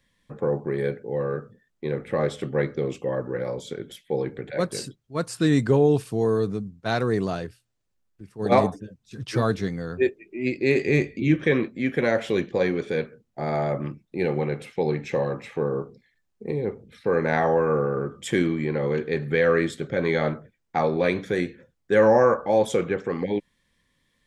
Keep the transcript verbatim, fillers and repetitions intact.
appropriate or, you know, tries to break those guardrails, it's fully protected. What's what's the goal for the battery life before well, it needs charging? Or it, it, it, you can you can actually play with it, um, you know, when it's fully charged for you know, for an hour or two. You know, it, it varies depending on how lengthy. There are also different modes